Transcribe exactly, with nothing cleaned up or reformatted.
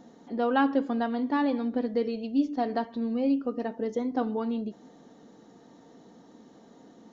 Da un lato è fondamentale non perdere di vista il dato numerico che rappresenta un buon indicatore.